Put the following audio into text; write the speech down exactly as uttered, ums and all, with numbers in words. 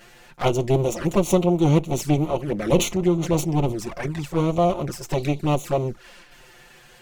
also dem das Einkaufszentrum gehört, weswegen auch ihr Ballettstudio geschlossen wurde, wo sie eigentlich vorher war. Und es ist der Gegner von